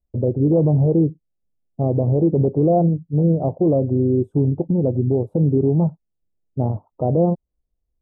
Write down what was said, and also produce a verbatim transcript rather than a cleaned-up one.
Baik juga Bang Heri. Nah, Bang Heri kebetulan nih aku lagi suntuk nih, lagi bosen di rumah. Nah, kadang